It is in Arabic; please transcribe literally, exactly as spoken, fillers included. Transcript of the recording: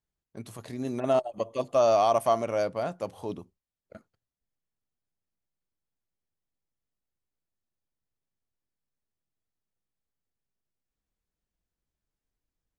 انتوا فاكرين ان انا بطلت اعرف اعمل راب؟ ها طب خدوا.